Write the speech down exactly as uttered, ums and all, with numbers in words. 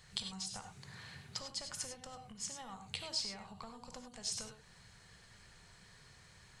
きました。到着すると娘は教師や他の子供たちと